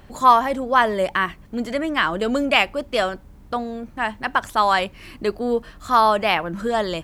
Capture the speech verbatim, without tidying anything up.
คอให้ทุกวันเลยอะมึงจะได้ไม่เหงาเดี๋ยวมึงแดกก๋วยเตี๋ยวตรงหน้าปากซอยเดี๋ยวกูคอแดกเป็นเพื่อนเลย